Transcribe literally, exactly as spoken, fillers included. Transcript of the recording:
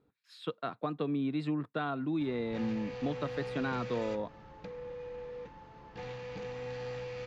S a quanto mi risulta lui è, mhmm, molto affezionato